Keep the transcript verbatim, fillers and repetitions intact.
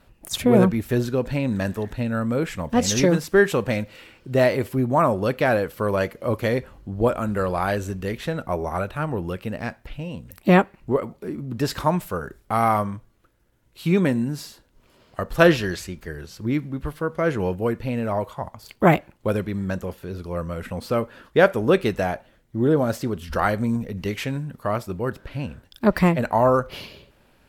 It's true. Whether it be physical pain, mental pain, or emotional pain, That's or true. even spiritual pain, that if we want to look at it for like, okay, what underlies addiction? A lot of time we're looking at pain. Yep. We're, discomfort. Um, humans are pleasure seekers. We we prefer pleasure. We'll avoid pain at all costs. Right. Whether it be mental, physical, or emotional. So we have to look at that. You really want to see what's driving addiction across the board. It's pain. Okay. And our